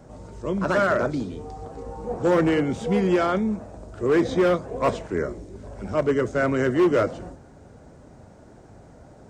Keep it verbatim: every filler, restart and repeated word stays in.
From Avanti, Paris. Bambini. Born in Smiljan, Croatia, Austria. And how big a family have you got?